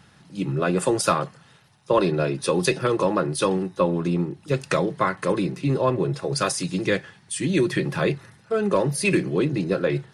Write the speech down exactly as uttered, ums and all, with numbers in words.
嚴厲嘅封殺，多年嚟組織香港民眾悼念一九八九年天安門屠殺事件嘅主要團體香港支聯會連日嚟